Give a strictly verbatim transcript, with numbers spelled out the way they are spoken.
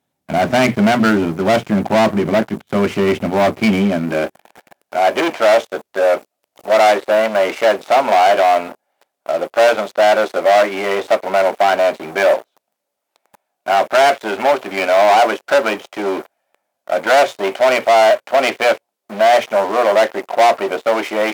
And I thank the members of the Western Cooperative Electric Association of Waukeeny, and uh, I do trust that uh, what I say may shed some light on uh, the present status of R E A supplemental financing bills. Now, perhaps as most of you know, I was privileged to address the twenty-fifth National Rural Electric Cooperative Association